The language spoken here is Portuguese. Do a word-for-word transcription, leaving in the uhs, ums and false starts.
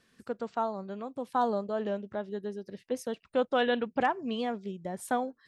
o que eu tô falando. Eu não tô falando olhando para a vida das outras pessoas, porque eu tô olhando para minha vida. São